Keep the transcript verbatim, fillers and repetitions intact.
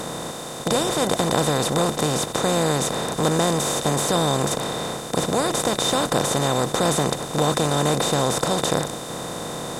David and others wrote these prayers, laments, and songs with words that shock us in our present walking on eggshells culture.